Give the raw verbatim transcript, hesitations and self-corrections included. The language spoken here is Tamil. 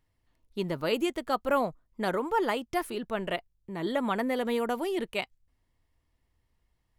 இந்த வைத்தியத்துக்கு அப்புறம் நான் ரொம்ப லைட்டா ஃபீல் பண்றேன், நல்ல மனநிலைமையோடவும் இருக்கேன்.